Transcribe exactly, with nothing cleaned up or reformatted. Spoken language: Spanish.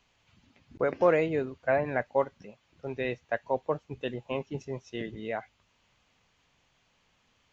Fue por ello educada en la corte, donde destacó por su inteligencia y sensibilidad.